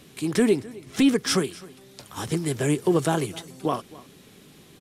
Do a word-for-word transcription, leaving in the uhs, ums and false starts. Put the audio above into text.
including Fever Tree. I think they're very overvalued. Well,